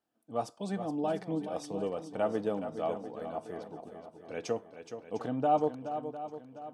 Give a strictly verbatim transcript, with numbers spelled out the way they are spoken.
Vás pozývam lajknúť a sledovať pravidelnú dávku aj na Facebooku. Prečo? Okrem dávok